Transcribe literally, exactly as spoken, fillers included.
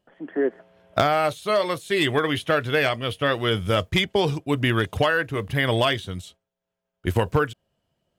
I'm curious. Uh, so let's see. Where do we start today? I'm going to start with uh, people who would be required to obtain a license before purchasing